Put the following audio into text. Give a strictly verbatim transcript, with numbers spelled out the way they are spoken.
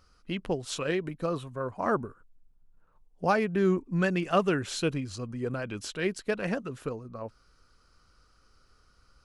People say because of her harbor. Why do many other cities of the United States get ahead of Philadelphia?